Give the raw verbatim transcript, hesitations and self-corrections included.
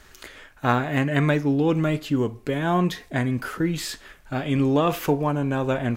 Uh, and, and may the Lord make you abound and increase uh, in love for one another and